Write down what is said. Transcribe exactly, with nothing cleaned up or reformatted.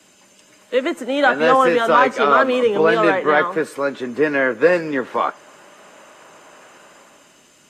If it's an eat-up, you don't want to be on my like, team. Um, I'm eating a meal right now. Blended breakfast, lunch, and dinner, then you're fucked.